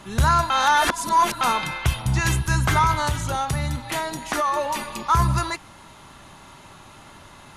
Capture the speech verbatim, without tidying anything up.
Love hearts won't up just as long as I'm in control. I'm the